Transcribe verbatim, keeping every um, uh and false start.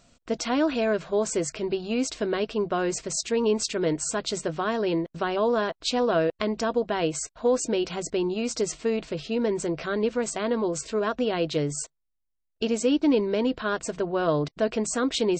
The tail hair of horses can be used for making bows for string instruments such as the violin, viola, cello, and double bass. Horse meat has been used as food for humans and carnivorous animals throughout the ages. It is eaten in many parts of the world, though consumption is